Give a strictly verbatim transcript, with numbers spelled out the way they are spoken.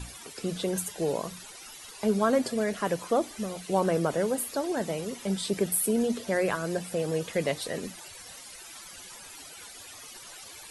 teaching school. I wanted to learn how to cook while my mother was still living, and she could see me carry on the family tradition.